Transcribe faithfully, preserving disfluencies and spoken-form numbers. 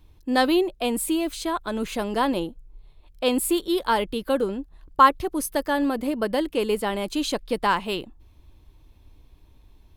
नवीन एनसीएफच्या अनुषंगाने एनसीईआरटी कडून पाठ्यपुस्तकांमध्ये बदल केले जाण्याची शक्यता आहे.